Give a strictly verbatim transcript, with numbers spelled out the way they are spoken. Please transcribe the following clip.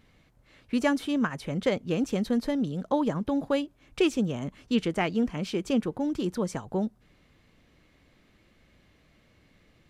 余江区马泉镇盐前村村民欧阳东辉这些年一直在鹰潭市建筑工地做小工。